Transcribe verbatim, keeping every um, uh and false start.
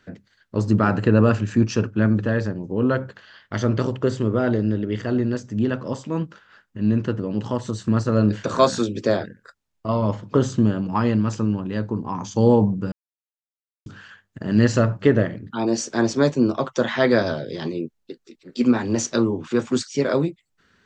قصدي بعد كده بقى في الفيوتشر بلان بتاعي زي ما بقول لك، عشان تاخد قسم بقى، لان اللي بيخلي الناس تجيلك اصلا ان انت تبقى متخصص في مثلا في التخصص بتاعك. اه في قسم معين مثلا، وليكن اعصاب، نسا كده يعني. انا س- انا سمعت ان اكتر حاجه يعني بت- بتجيب مع الناس قوي وفيها فلوس كتير قوي،